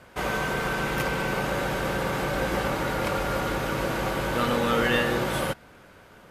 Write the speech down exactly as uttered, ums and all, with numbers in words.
Don't know where it is.